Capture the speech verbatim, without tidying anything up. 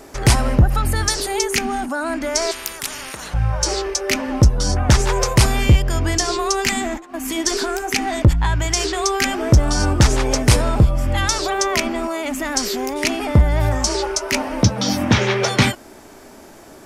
I went from seventeen to a rendezvous. Wake up in the morning, I see the concept. I've been ignoring what I'm saying. Stop right now, it's not fair.